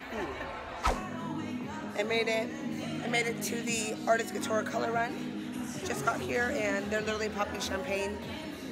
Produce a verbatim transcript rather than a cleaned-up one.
I made it. I made it to the Artist Couture color run. Just got here and they're literally popping champagne